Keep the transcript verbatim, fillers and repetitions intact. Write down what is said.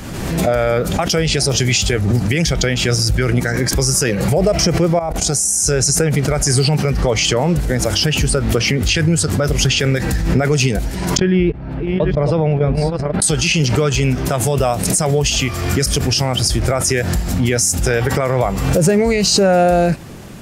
a część jest oczywiście, większa część jest w zbiornikach ekspozycyjnych. Woda przepływa przez system filtracji z dużą prędkością, w granicach sześciuset do siedmiuset metrów sześciennych na godzinę, czyli obrazowo mówiąc, co dziesięć godzin ta woda w całości jest przepuszczona przez filtrację i jest wyklarowana. Zajmuję się